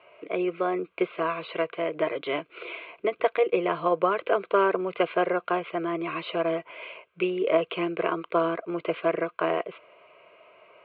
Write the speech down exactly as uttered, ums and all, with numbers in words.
أيضا تسعة عشرة درجة. ننتقل إلى هوبارت أمطار متفرقة ثمانية عشر، بكامبرا أمطار متفرقة